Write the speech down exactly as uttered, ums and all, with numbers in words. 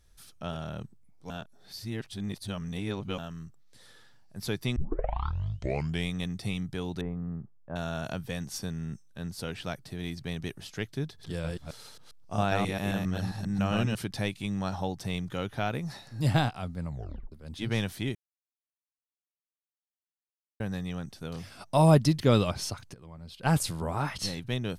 uh, um, and so things bonding and team building uh, events and, and social activities been a bit restricted. Yeah. I am known for taking my whole team go-karting. Yeah, I've been on more adventures. You've been a few. And then you went to the... Oh, I did go. I sucked at the one. That's right. Yeah, you've been to